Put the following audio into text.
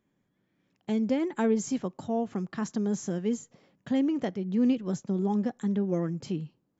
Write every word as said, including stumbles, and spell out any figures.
And then I received a call from customer service claiming that the unit was no longer under warranty